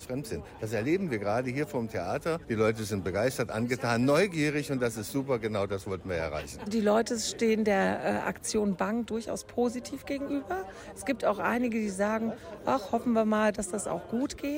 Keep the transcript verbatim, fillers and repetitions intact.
fremd sind. Das erleben wir gerade hier vom Theater. Die Leute sind begeistert, angetan, neugierig und das ist super, genau das wollten wir erreichen. Die Leute stehen der äh, Aktion Bang durchaus positiv gegenüber. Es gibt auch einige, die sagen, ach, hoffen wir mal, dass das auch gut geht.